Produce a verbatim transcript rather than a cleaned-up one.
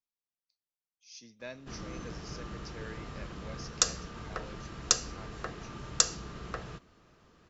She then trained as a secretary at West Kent College, Cambridge.